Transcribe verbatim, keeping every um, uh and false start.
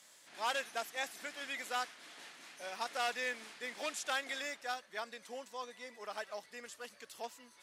Gerade das erste Viertel, wie gesagt, hat da den, den Grundstein gelegt. Ja. Wir haben den Ton vorgegeben oder halt auch dementsprechend getroffen.